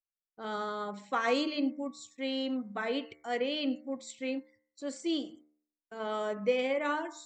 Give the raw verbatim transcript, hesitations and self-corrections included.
uh, file input stream, byte array input stream. So see, uh, there are